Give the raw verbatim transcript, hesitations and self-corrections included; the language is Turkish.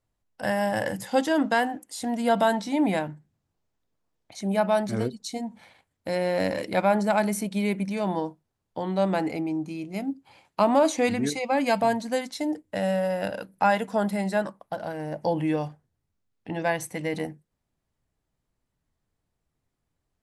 Ee, hocam ben şimdi yabancıyım ya. Şimdi yabancılar Evet. için e, yabancılar ALES'e girebiliyor mu? Ondan ben emin değilim. Ama şöyle bir Gir. şey var. Yabancılar için e, ayrı kontenjan e, oluyor üniversitelerin.